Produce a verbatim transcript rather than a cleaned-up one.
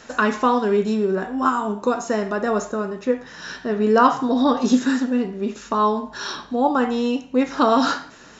I found already we were like !wow! godsend, but that was still on the trip and we laughed more even when we found more money with her